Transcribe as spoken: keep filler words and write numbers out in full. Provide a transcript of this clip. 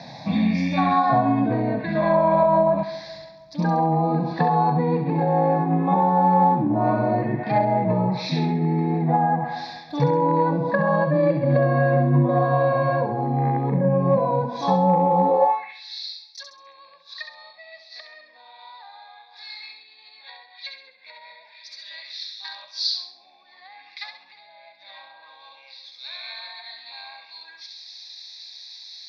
i Sandefjord. Då ska vi glömma mörker och kyla. Då ska vi glömma oro och sorg. Då ska vi känna att livet blir bättre, att solen kan glädja oss, värna vår